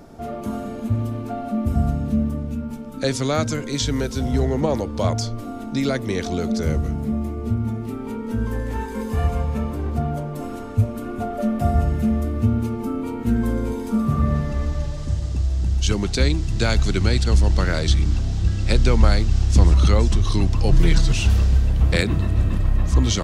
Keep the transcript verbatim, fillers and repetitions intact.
Even later is ze met een jonge man op pad. Die lijkt meer geluk te hebben. Zometeen duiken we de metro van Parijs in. Het domein van een grote groep oplichters. En van de